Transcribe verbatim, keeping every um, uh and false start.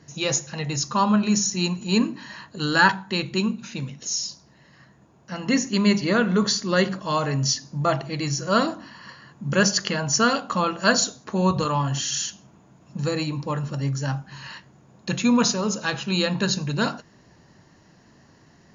Yes, and it is commonly seen in lactating females. And this image here looks like orange, but it is a breast cancer called as peau d'orange. Very important for the exam. The tumor cells actually enters into the